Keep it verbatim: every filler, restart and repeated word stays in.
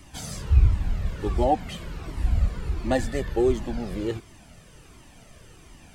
do golpe, mas depois do governo